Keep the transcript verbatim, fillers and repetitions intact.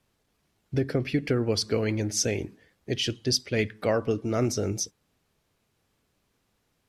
The computer was going insane; it just displayed garbled nonsense.